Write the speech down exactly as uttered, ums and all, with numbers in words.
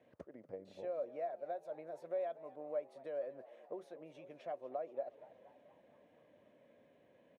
pretty painful. Sure, yeah, but that's, I mean, that's a very admirable way to do it, and also it means you can travel light. You don't have